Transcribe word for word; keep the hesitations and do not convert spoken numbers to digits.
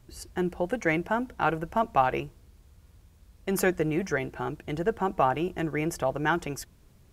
and pull the drain pump out of the pump body. Insert the new drain pump into the pump body and reinstall the mounting screw.